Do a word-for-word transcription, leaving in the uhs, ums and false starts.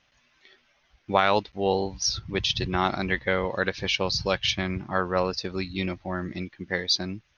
Wild wolves which did not undergo artificial selection are relatively uniform in comparison.